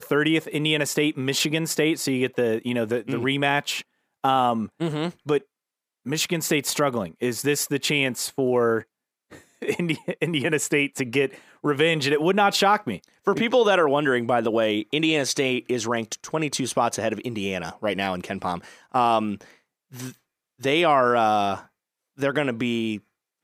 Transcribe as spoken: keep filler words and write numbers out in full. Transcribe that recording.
thirtieth Indiana State, Michigan State. So you get the, you know, the, the mm. rematch. Um, mm-hmm. But Michigan State's struggling. Is this the chance for Indiana State to get revenge? And it would not shock me. For people that are wondering, by the way, Indiana State is ranked twenty-two spots ahead of Indiana right now in KenPom. Um, th- they are, uh, they're going to be